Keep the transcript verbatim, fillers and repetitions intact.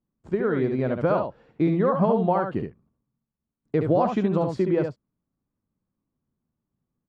theory of the N F L. In your home market, if Washington's on C B S